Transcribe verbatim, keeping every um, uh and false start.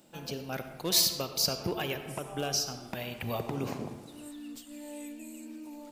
Injil Markus bab satu ayat empat belas sampai dua puluh.